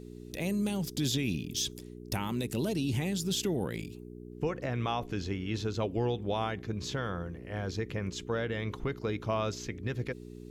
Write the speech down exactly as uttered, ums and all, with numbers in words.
and mouth disease. Tom Nicoletti has the story. Foot and mouth disease is a worldwide concern as it can spread and quickly cause significant